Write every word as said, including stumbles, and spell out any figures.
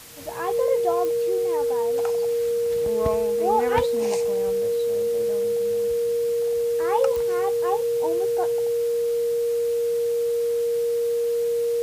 I got a dog too now, guys. Well, they've well, never I, seen me play on this, so they don't even know. I have, I almost got